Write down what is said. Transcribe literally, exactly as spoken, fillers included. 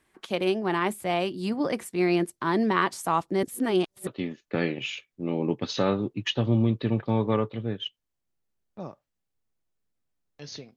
Kidding when I say you will experience unmatched softness. Eu tive cães no, no passado e gostava muito de ter um cão agora outra vez. Ah, assim,